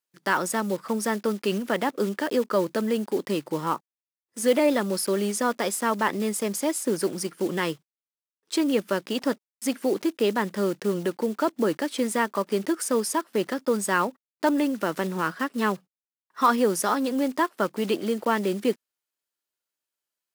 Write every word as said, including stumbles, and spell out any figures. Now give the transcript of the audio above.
tạo ra một không gian tôn kính và đáp ứng các yêu cầu tâm linh cụ thể của họ. Dưới đây là một số lý do tại sao bạn nên xem xét sử dụng dịch vụ này. Chuyên nghiệp và kỹ thuật. Dịch vụ thiết kế bàn thờ thường được cung cấp bởi các chuyên gia có kiến thức sâu sắc về các tôn giáo, tâm linh và văn hóa khác nhau. Họ hiểu rõ những nguyên tắc và quy định liên quan đến việc